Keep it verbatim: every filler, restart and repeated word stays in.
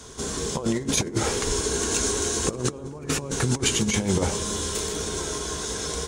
on YouTube, but I've got a modified combustion chamber.